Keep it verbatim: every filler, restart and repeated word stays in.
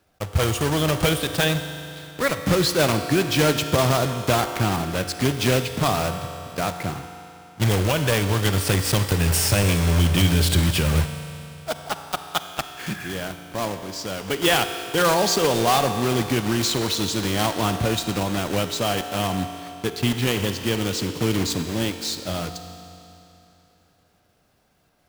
Post. Where we're going to post it, Tane? We're going to post that on good judge pod dot com. That's good judge pod dot com. You know, one day we're going to say something insane when we do this to each other. Yeah, probably so. But yeah, there are also a lot of really good resources in the outline posted on that website um, that T J has given us, including some links uh,